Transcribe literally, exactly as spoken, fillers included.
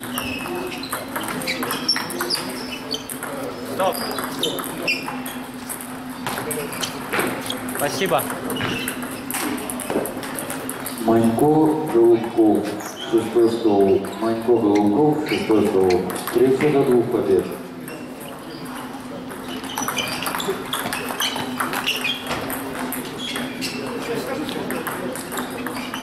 Стоп. Спасибо. Манько, Голубков, шестой стол. Манько, Голубков, шестой стол. Третья до двух побед.